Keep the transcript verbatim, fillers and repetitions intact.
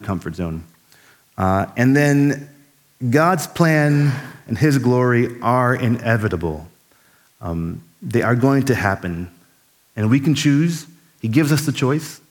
comfort zone. Uh, and then God's plan and his glory are inevitable. Um, they are going to happen. And we can choose. He gives us the choice.